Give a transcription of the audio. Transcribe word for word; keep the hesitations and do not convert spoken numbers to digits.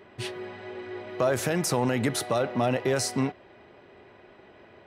Bei Fanzone gibt's bald meine ersten